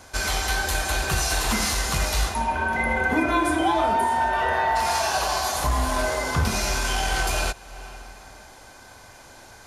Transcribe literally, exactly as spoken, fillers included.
Who knows the words?